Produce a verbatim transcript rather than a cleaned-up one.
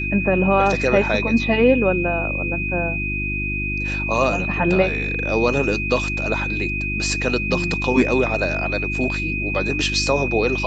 انت اللي هو محتاج تعمل خايف تكون حاجة. شايل ولا ولا انت اه ولا انا انت كنت حليت؟ ع- اولا الضغط انا حليت، بس كان الضغط مم. قوي قوي على على نفوخي، وبعدين مش مستوعب هو ايه اللي